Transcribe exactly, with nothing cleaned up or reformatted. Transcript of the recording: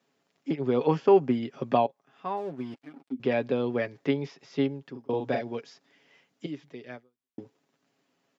It will also be about how we do together when things seem to go backwards, if they ever do.